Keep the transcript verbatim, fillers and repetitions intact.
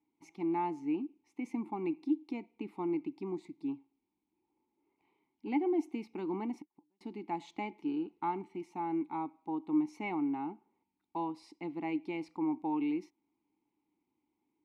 σκενάζει στη συμφωνική και τη φωνητική μουσική. Λέγαμε στις προηγούμενες εκπομπές ότι τα Shtetl άνθησαν από το Μεσαίωνα ως εβραϊκές κομμοπόλεις